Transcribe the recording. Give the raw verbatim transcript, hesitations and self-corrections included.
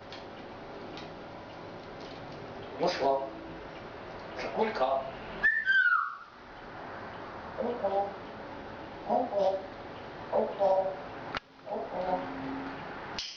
Moskwa, Kulka, Kulko, Kulko, Kulko, Kulko.